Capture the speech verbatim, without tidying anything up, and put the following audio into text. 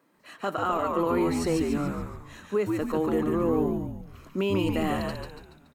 of our glorious Savior with the golden rule, meaning that